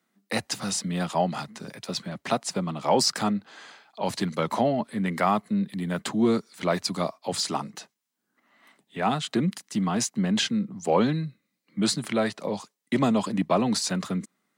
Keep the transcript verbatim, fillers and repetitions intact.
etwas mehr Raum hatte, etwas mehr Platz, wenn man raus kann, auf den Balkon, in den Garten, in die Natur, vielleicht sogar aufs Land. Ja, stimmt, die meisten Menschen wollen, müssen vielleicht auch immer noch in die Ballungszentren